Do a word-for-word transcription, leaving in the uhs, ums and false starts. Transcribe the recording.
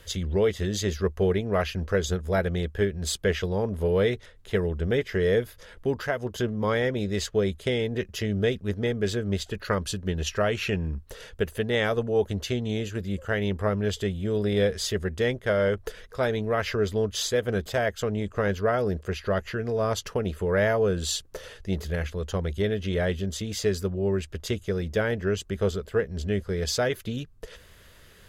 See, Reuters is reporting Russian President Vladimir Putin's special envoy, Kirill Dmitriev, will travel to Miami this weekend to meet with members of Mister Trump's administration. But for now, the war continues, with Ukrainian Prime Minister Yulia Sviridenko claiming Russia has launched seven attacks on Ukraine's rail infrastructure in the last twenty-four hours. The International Atomic Energy Agency says the war is particularly dangerous because it threatens nuclear safety.